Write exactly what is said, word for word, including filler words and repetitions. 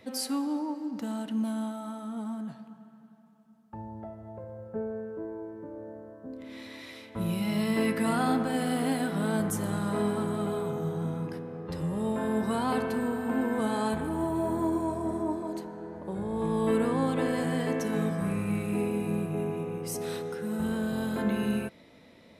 cudornál. Jegaberatzak togartu arot ororet riz kani